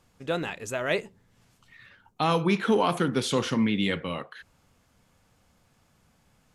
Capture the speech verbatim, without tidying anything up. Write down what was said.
We've done that. Is that right? Uh, we co-authored the social media book.